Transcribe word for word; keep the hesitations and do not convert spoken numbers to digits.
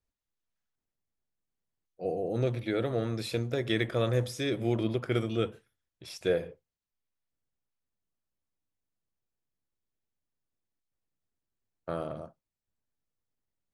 O, onu biliyorum. Onun dışında geri kalan hepsi vurdulu kırdılı. İşte ha.